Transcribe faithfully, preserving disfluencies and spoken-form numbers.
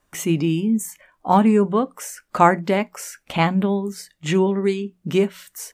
C Ds, audiobooks, card decks, candles, jewelry, gifts,